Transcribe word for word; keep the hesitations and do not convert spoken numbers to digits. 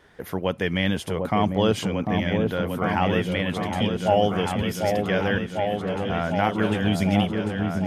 for what they managed to accomplish and, and uh, for how they've managed to keep all those pieces together, uh, not really losing any of them.